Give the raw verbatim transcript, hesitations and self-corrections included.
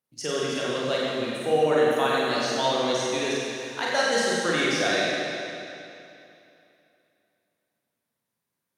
utility is going to look like moving forward and finding like smaller ways to do this. I thought this was pretty exciting.